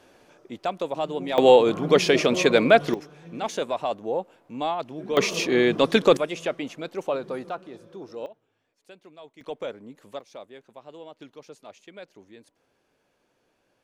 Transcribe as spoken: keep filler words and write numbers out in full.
I tamto wahadło miało długość sześćdziesiąt siedem metrów. Nasze wahadło ma długość no, tylko dwadzieścia pięć metrów, ale to i tak jest dużo. W Centrum Nauki Kopernik w Warszawie wahadło ma tylko szesnaście metrów, więc